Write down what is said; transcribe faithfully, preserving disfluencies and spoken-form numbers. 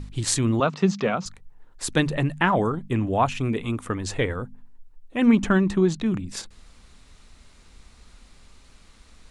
He soon left his desk, spent an hour in washing the ink from his hair, and returned to his duties.